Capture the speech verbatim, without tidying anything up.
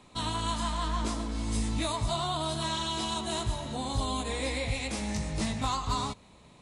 You're all I've ever wanted.